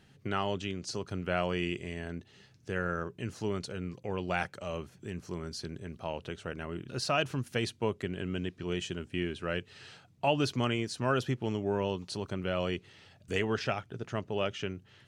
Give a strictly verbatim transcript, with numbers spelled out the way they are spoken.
acknowledging Silicon Valley and their influence and or lack of influence in, in politics right now. We, aside from Facebook and, and manipulation of views, right? All this money, smartest people in the world, Silicon Valley, they were shocked at the Trump election.